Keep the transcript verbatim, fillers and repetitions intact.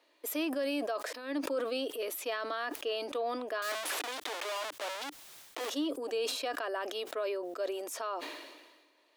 त्यसै गरी दक्षिण पूर्वी एसियामा केन्टोन गान फ्लुट ड्रम पनि त्यही उद्देश्यका लागि प्रयोग गरिन्छ।